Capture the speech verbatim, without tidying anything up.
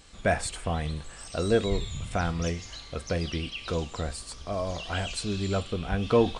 best find a little family of baby goldcrests. Oh, I absolutely love them. And gold